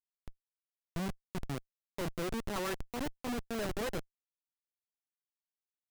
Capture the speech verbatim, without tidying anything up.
baby power